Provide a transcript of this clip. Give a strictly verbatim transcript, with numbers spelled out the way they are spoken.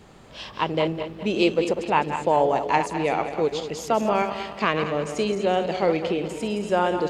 and then be able to plan forward as we are approaching the summer, carnival season, the hurricane season, the